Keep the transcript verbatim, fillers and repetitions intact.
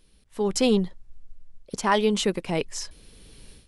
fourteen. Italian sugar cakes.